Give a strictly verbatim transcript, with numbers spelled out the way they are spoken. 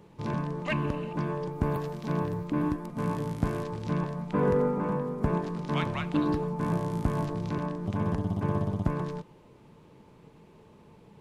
Right, right minute.